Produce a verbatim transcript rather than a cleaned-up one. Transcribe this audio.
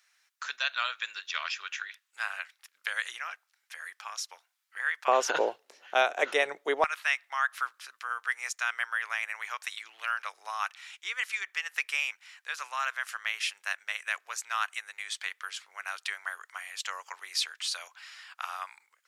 Could that not have been the Joshua Tree? Uh, very, you know what? Very possible. Very possible. uh, again, we want to thank Mark for, for bringing us down memory lane, and we hope that you learned a lot. Even if you had been at the game, there's a lot of information that may, that was not in the newspapers when I was doing my my historical research. So um,